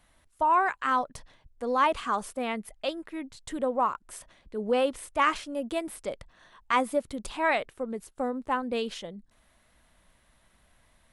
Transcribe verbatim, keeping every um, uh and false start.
Far out, the lighthouse stands anchored to the rocks, the waves dashing against it, as if to tear it from its firm foundation.